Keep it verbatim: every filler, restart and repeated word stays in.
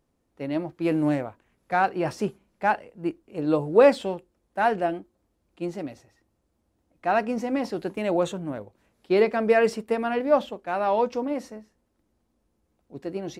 tenemos piel nueva. Cada, y así, cada, los huesos tardan quince meses. Cada quince meses usted tiene huesos nuevos. ¿Quiere cambiar el sistema nervioso? Cada ocho meses usted tiene un sistema